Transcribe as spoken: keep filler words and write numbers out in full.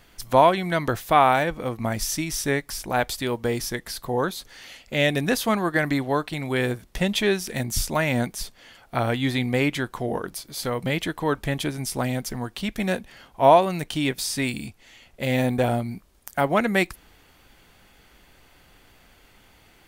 It's volume number five of my C six Lap Steel Basics course, and in this one we're going to be working with pinches and slants uh, using major chords. So major chord pinches and slants, and we're keeping it all in the key of C. And um, I want to make